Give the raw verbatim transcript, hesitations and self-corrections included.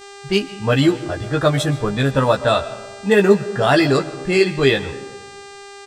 మరియు అధిక కమిషన్ పొందిన తర్వాత నేను గాలిలో తేలిపోయాను.